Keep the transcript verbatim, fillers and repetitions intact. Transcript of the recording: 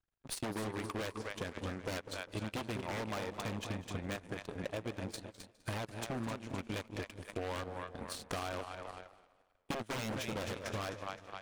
Perhaps you will regret, gentlemen, that in giving all my attention to method and evidence, I have too much neglected form and style. In vain should I have tried